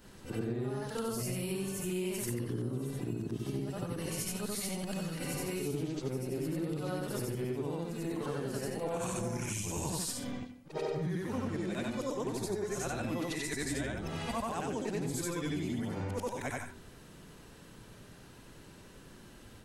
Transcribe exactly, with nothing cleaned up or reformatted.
Hablamos del Museo del Niño.